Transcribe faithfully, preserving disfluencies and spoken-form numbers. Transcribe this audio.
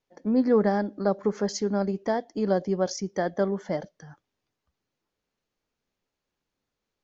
millorant la professionalitat i la diversitat de l'oferta.